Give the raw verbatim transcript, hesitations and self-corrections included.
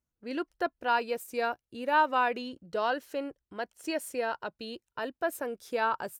विलुप्तप्रायस्य Irrawaddy dolphin मत्स्यस्य अपि अल्पसङ्ख्या अस्ति।